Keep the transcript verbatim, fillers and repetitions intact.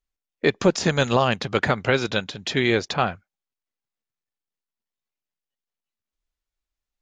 It puts him in line to become president in two years' time.